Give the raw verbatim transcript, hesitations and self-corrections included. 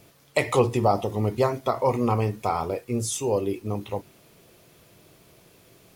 È coltivato come pianta ornamentale in suoli non troppo